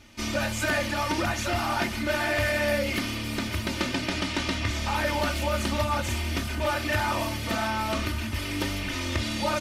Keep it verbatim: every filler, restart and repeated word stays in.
Let's save a wretch like me. I once was lost, but now I'm found.